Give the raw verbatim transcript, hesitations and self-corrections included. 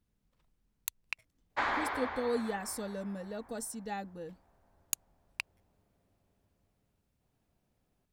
Kristotɔwo yia sɔleme le kɔsiɖa gbe.